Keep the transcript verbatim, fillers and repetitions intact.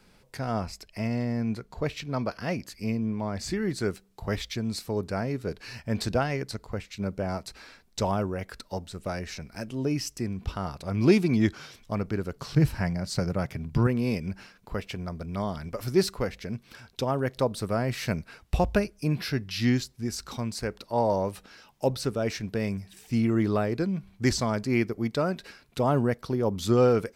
Cast and question number eight in my series of questions for David. And today it's a question about direct observation, at least in part. I'm leaving you on a bit of a cliffhanger so that I can bring in question number nine. But for this question, direct observation, Popper introduced this concept of observation being theory-laden, this idea that we don't directly observe